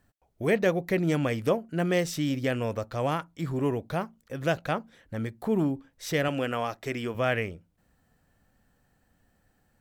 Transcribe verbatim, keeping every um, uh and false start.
Wenda gũkenia maitho na meciria na ũthaka wa ihurũrũka, thaka na mĩkuru, cera mwena wa Kerio Valley.